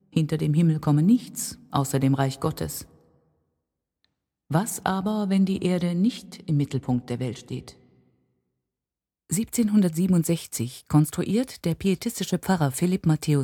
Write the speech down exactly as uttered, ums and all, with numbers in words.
Hinter dem Himmel komme nichts außer dem Reich Gottes. Was aber, wenn die Erde nicht im Mittelpunkt der Welt steht? siebzehnhundertsiebenundsechzig konstruiert der pietistische Pfarrer Philipp Matthäus